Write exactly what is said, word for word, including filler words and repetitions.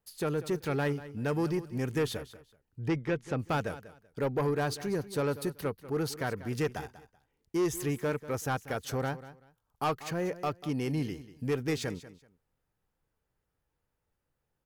चलचित्रलाई नवोदित निर्देशक, दिग्गज सम्पादक र बहुराष्ट्रिय चलचित्र पुरस्कार विजेता ए श्रीकर प्रसादका छोरा अक्षय अक्किनेनीले निर्देशन